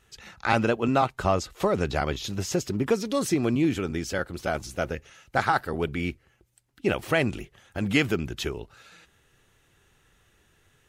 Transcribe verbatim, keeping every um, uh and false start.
and that it will not cause further damage to the system, because it does seem unusual in these circumstances that the, the hacker would be, you know, friendly and give them the tool.